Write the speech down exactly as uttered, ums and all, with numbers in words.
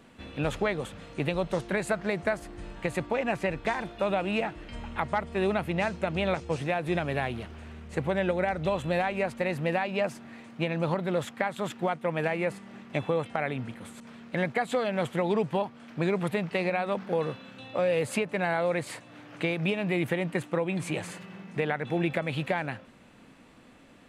en los Juegos. Y tengo otros tres atletas que se pueden acercar todavía, aparte de una final, también a las posibilidades de una medalla. Se pueden lograr dos medallas, tres medallas y en el mejor de los casos, cuatro medallas en Juegos Paralímpicos. En el caso de nuestro grupo, mi grupo está integrado por eh, siete nadadores que vienen de diferentes provincias de la República Mexicana.